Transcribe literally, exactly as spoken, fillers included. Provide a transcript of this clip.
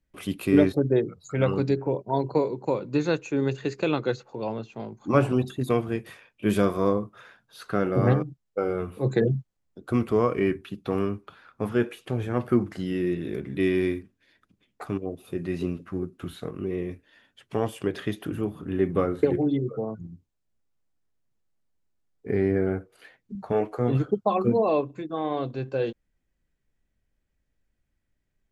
Tu l'as Appliquer. codé, tu l'as codé quoi, en co- quoi? Déjà, tu maîtrises quel langage de programmation, Moi, je premièrement? maîtrise en vrai le Java, Scala, Ouais. euh, Ok. comme toi, et Python. En vrai, Python, j'ai un peu oublié les comment on fait des inputs, tout ça, mais je pense que je maîtrise toujours les bases. Les... Verrouillé, quoi. Et euh, quoi Et du encore? coup, Code. parle-moi plus en détail.